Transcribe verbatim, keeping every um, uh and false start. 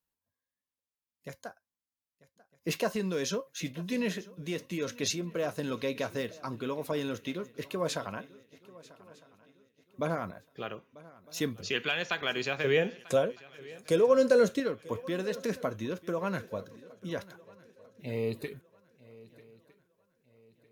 Ya está. Es que haciendo eso, si tú tienes diez tíos que siempre hacen lo que hay que hacer, aunque luego fallen los tiros, es que vas a ganar. Vas a ganar. Claro. Siempre. Si el plan está claro y se hace bien. Claro. Que luego no entran los tiros, pues pierdes tres partidos, pero ganas cuatro. Y ya está. Eh,